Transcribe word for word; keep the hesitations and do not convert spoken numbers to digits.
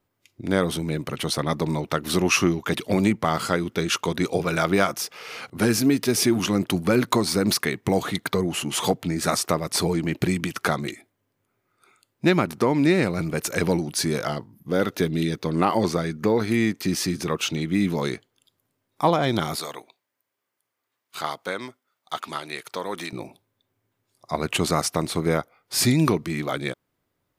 Nerozumiem, prečo sa nado mnou tak vzrušujú, keď oni páchajú tej škody oveľa viac. Vezmite si už len tú veľkosť zemskej plochy, ktorú sú schopní zastavať svojimi príbytkami. Nemať dom nie je len vec evolúcie a verte mi, je to naozaj dlhý tisícročný vývoj, ale aj názoru. Chápem, ak má niekto rodinu. Ale čo zástancovia single bývania?